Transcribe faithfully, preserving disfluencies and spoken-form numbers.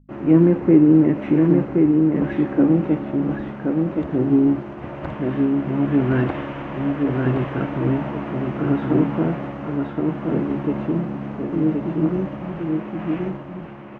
E a minha coelhinha, a tia, a minha coelhinha, ela fica bem quietinha, ela fica bem quietinha. Já vi uma verdade, uma verdade entrar também. Ela só no quarto, ela só no quarto, bem quietinha, bem quietinha, bem quietinha.